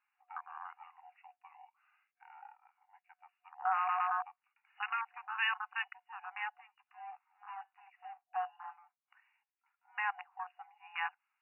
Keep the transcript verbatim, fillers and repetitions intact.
människor som ger